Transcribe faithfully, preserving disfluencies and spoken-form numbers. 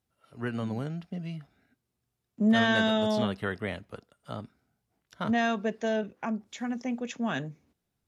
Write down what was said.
Written on the Wind, maybe? No. I mean, that, that's not a Cary Grant, but... Um, huh. No, but the I'm trying to think which one.